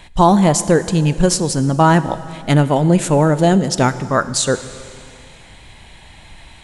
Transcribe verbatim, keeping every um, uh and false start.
Paul has thirteen epistles in the Bible, and of only four of them is Doctor Barton certain.